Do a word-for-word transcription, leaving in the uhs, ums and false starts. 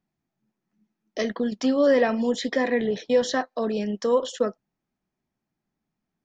El cultivo de la música religiosa orientó su actividad.